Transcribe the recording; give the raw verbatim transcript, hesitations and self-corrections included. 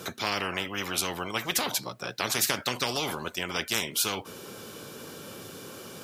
Capata or Nate Reavers over, and like we talked about that, Dante Scott dunked all over him at the end of that game. So